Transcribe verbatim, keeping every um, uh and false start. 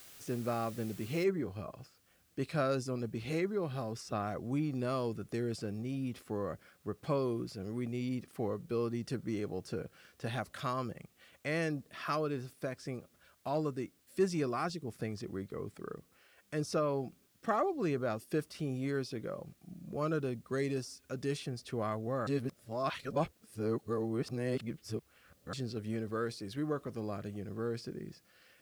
is involved in the behavioral health, because on the behavioral health side, we know that there is a need for repose, and we need for ability to be able to, to have calming, and how it is affecting all of the physiological things that we go through. And so probably about fifteen years ago, one of the greatest additions to our work of universities. We work with a lot of universities.